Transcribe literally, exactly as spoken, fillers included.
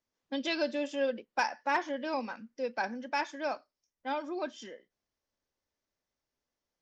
那这个就是百八十六嘛，对，百分之八十六。然后如果只